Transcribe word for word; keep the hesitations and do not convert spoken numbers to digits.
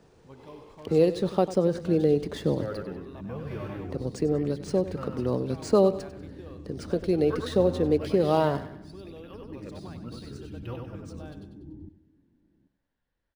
הילד שלך צריך קלינאי תקשורת. אתם רוצים המלצות, תקבלו המלצות. אתם צריכים קלינאי תקשורת שמכירה